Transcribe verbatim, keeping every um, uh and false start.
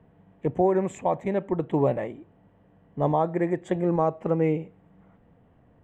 എപ്പോഴും സ്വാധീനപ്പെടുത്തുവാനായി നാം ആഗ്രഹിച്ചെങ്കിൽ മാത്രമേ